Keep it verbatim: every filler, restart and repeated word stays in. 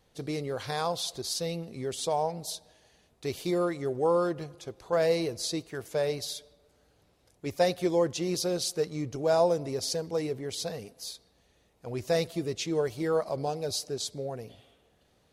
to be in your house, to sing your songs, to hear your word, to pray and seek your face. We thank you, Lord Jesus, that you dwell in the assembly of your saints. And we thank you that you are here among us this morning.